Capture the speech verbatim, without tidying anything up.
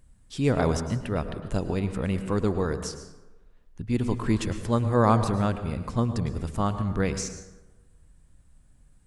Here I was interrupted without waiting for any further words. The beautiful creature flung her arms around me and clung to me with a fond embrace.